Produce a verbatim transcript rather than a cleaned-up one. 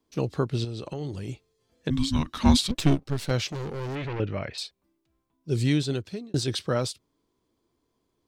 purposes only and does not constitute professional or legal advice. The views and opinions expressed